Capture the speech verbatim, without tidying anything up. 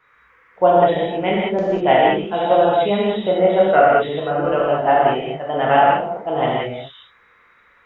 Quant a sentiments identitaris, els valencians té més a prop d'Extremadura o Cantàbria que de Navarra o Canàries.